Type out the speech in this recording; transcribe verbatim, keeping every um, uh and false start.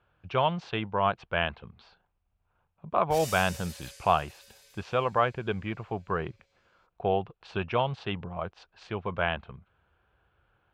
John Sebright's Bantams. Above all bantams is placed the celebrated and beautiful breed called Sir John Sebright's Silver Bantam.